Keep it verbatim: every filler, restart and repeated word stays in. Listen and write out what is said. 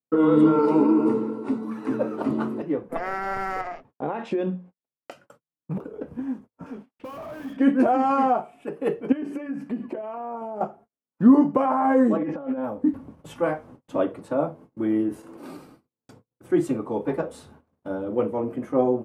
Action. Buy guitar. This is guitar. You buy. Play guitar now. Strat type guitar with three single chord pickups, uh, one volume control,